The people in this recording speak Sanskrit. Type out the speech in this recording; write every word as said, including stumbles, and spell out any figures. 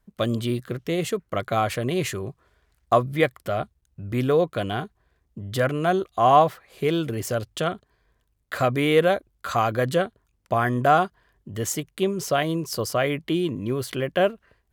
पञ्जीकृतेषु प्रकाशनेषु अव्यक्त, बिलोकन, journal of hill research, खबेर खागज, panda, the Sikkim science society newsletter,